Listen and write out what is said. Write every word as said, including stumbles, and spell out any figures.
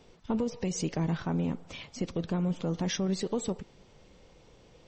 ამბობს ბესი კარახამია. სიტყვით გამოსვლელთა შორის იყო სოფლის